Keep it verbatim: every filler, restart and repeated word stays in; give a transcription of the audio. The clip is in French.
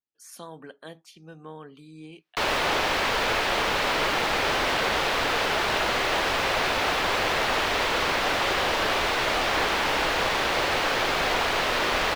semble intimement lié à